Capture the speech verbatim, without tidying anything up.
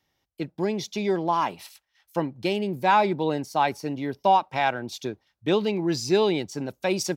it brings to your life, from gaining valuable insights into your thought patterns to building resilience in the face of